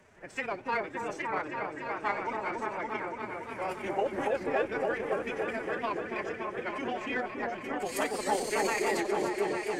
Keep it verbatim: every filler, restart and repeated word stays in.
And sit on time, just sit on time, sit on time, you hold your hold your hold, very important, very important, two holes here, two holes right with the pole.